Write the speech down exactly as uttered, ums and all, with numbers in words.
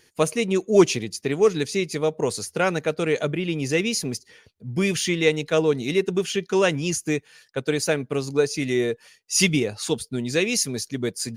в последнюю очередь тревожили все эти вопросы. Страны, которые обрели независимость, бывшие ли они колонии, или это бывшие колонисты, которые сами провозгласили себе собственную независимость, либо это